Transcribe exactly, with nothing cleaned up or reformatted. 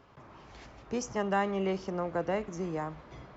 песня дани лехина угадай где я